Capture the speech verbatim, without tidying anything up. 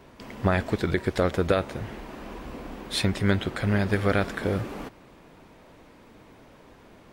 mai acută decât altădată. Sentimentul că nu e adevărat, că